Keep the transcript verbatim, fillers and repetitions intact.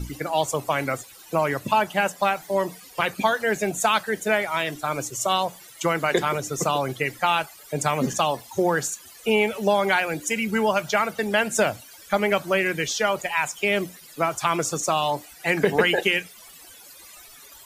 You can also find us on all your podcast platforms. My partners in soccer today, I am Thomas Hasal, joined by Thomas Hasal in Cape Cod, and Thomas Hasal, of course, in Long Island City. We will have Jonathan Mensah coming up later this show to ask him about Thomas Hasal and break it